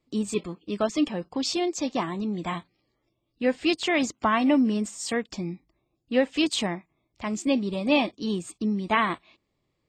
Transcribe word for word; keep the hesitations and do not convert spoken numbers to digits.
이지북, 이것은 결코 쉬운 책이 아닙니다. Your future is by no means certain. Your future, 당신의 미래는 is 입니다.